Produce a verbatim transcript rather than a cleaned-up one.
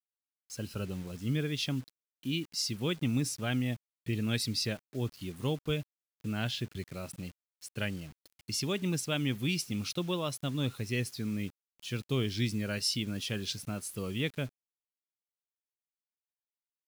с Альфредом Владимировичем. И сегодня мы с вами переносимся от Европы к нашей прекрасной стране. И сегодня мы с вами выясним, что было основной хозяйственной чертой жизни России в начале шестнадцатого века,